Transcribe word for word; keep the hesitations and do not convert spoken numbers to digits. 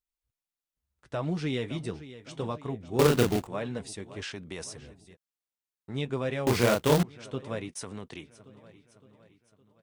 К тому же я видел, что вокруг города буквально все кишит бесами. Не говоря уже о том, что творится внутри.